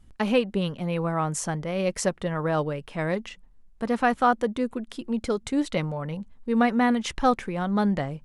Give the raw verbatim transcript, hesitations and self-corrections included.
I hate being anywhere on Sunday except in a railway carriage, but if I thought the Duke would keep me till Tuesday morning, we might manage Peltry on Monday.